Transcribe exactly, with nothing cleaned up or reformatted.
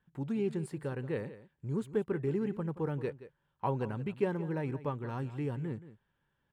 புது ஏஜென்சிக்காரங்க news paper delivery பண்ண போறாங்க. அவங்க நம்பிக்கையானவங்களா இருப்பாங்களா இல்லையான்னு